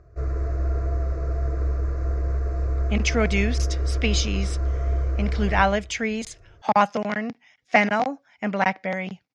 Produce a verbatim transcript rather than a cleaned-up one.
Introduced species include olive trees, hawthorn, fennel, and blackberry.